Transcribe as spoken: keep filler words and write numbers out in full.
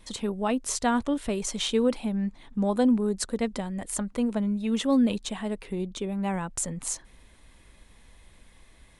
Her white, startled face assured him more than words could have done that something of an unusual nature had occurred during their absence.